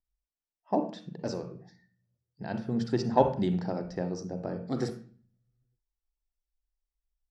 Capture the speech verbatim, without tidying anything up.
Haupt, also in Anführungsstrichen Hauptnebencharaktere sind dabei. Und das